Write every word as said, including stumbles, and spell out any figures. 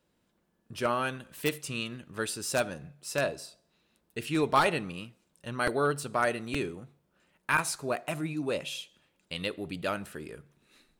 John fifteen, verses seven says, "If you abide in me, and my words abide in you, ask whatever you wish, and it will be done for you."